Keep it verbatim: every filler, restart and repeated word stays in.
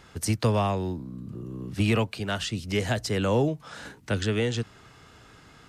citoval výroky našich dehateľov, takže viem, že